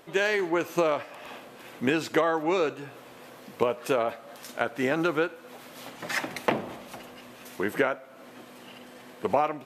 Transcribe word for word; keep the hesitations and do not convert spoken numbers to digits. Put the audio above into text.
Day with uh, Miz Garwood, but uh, at the end of it, we've got the bottom